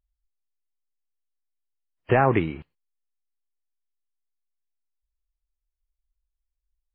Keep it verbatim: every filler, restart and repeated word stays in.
Dowdy.